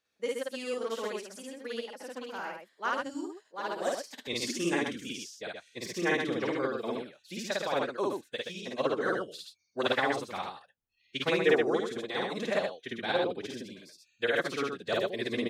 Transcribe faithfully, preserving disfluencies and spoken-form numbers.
This is a few little shorties from season three, episode twenty-five. Laga who? Laga what? In sixteen ninety-two piece. Yeah. In sixteen ninety-two, in Joan Livonia, he testified under oath that he and other werewolves were the hounds of God. He claimed they were warriors who went down into hell to do battle with witches and demons. Their efforts assured that the devil and his minions